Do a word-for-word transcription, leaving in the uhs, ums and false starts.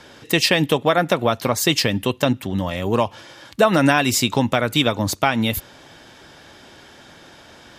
settecentoquarantaquattro a seicentottantuno euro. Da un'analisi comparativa con Spagna e